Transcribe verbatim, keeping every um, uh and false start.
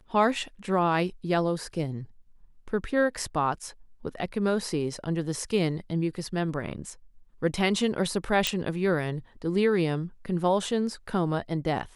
Harsh, dry, yellow skin. Purpuric spots with ecchymoses under the skin and mucous membranes. Retention or suppression of urine, delirium, convulsions, coma, and death.